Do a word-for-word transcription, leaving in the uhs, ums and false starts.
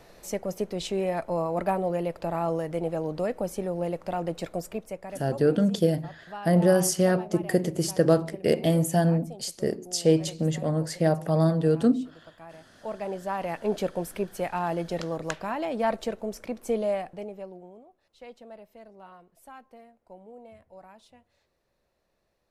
Se constituie și organul electoral de nivelul doi, Consiliul Electoral de Circumscripție, care... Diyordum ki hani biraz şey yap, dikkat et işte bak ensen işte şey çıkmış onu şey yap falan diyordum. Organizarea în circumscripție a alegerilor locale, iar circumscripțiile de nivelul unu, și aici mă refer la sate, comune, orașe,